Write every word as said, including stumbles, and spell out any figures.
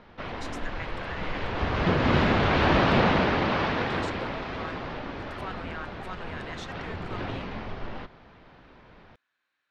és aztán megtalálják. Van olyan, van olyan esetünk, ami